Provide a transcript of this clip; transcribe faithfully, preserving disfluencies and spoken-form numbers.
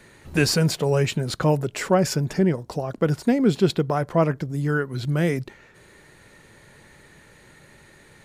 This installation is called the Tricentennial Clock, but its name is just a byproduct of the year it was made.